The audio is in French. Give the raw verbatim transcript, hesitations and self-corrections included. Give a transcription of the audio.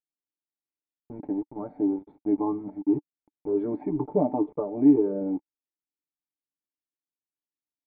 Ok, ouais, c'est c'est des bonnes idées. Euh, j'ai aussi beaucoup entendu parler, euh,